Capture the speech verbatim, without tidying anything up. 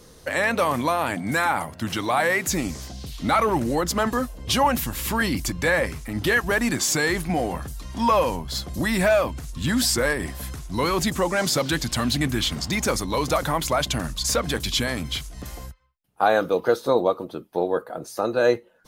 And online now through July eighteenth. Not a rewards member? Join for free today and get ready to save more. Lowe's, we help, you save. Loyalty program subject to terms and conditions. Details at lowes.com slash terms. Subject to change. Hi, I'm Bill Kristol. Welcome to Bulwark on Sunday.